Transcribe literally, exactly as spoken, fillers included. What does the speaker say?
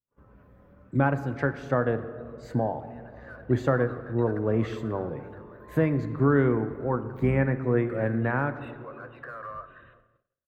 Madison Church started small. We started relationally. Things grew organically and naturally.